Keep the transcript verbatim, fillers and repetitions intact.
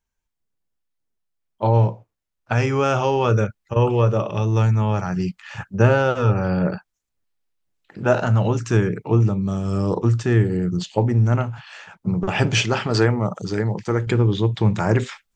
اه ايوه، هو ده هو ده، الله ينور عليك. ده لا، انا قلت قلت لما قلت لاصحابي ان انا ما بحبش اللحمه، زي ما زي ما قلت لك كده بالظبط، وانت عارف.